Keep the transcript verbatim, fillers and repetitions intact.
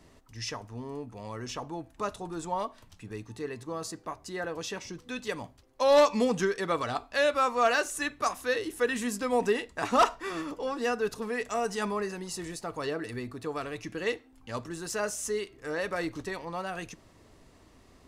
Du charbon, bon, le charbon, pas trop besoin. Puis bah écoutez, let's go, hein, c'est parti à la recherche de diamants. Oh mon dieu, et bah voilà, et bah voilà, c'est parfait, il fallait juste demander. On vient de trouver un diamant les amis, c'est juste incroyable. Et bah écoutez, on va le récupérer. Et en plus de ça, c'est, euh, eh bah écoutez, on en a récupéré.